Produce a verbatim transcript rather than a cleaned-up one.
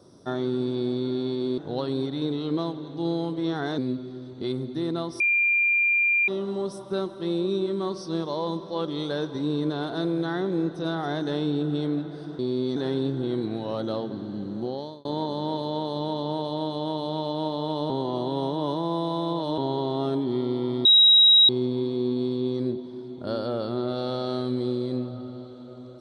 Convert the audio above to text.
غير المغضوب عنهم اهدنا المستقيم صراط الذين أنعمت عليهم إليهم ولا الضالين آمين.